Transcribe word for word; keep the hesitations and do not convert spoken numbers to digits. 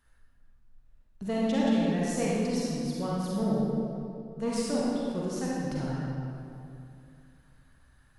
Then, judging their safe distance once more, they stopped for the second time.